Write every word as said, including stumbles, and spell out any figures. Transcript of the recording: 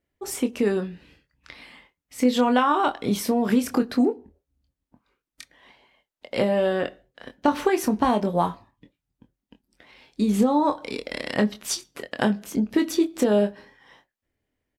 C'est que ces gens-là, ils sont risque tout. Euh, parfois, ils sont pas adroits. Ils ont un petit, un, une petite... Euh,